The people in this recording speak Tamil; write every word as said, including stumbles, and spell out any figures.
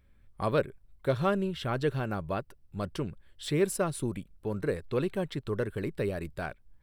அவர் கஹானி ஷாஜஹானாபாத் மற்றும் ஷேர்சா சூரி போன்ற தொலைக்காட்சித் தொடர்களைத் தயாரித்தார்.